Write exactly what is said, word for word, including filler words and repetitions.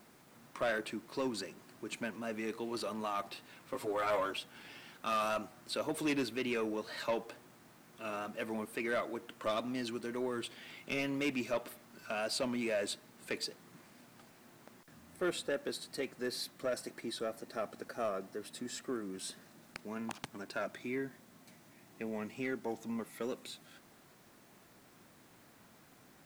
prior to closing, which meant my vehicle was unlocked for four hours. Um, so hopefully this video will help um, everyone figure out what the problem is with their doors and maybe help uh, some of you guys fix it. First step is to take this plastic piece off the top of the cog. There's two screws, one on the top here and one here. Both of them are Phillips.